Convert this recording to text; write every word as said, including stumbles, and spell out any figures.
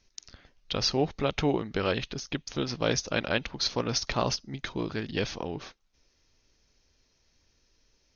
Das Hochplateau im Bereich des Gipfels weist ein eindrucksvolles Karst-Mikrorelief auf.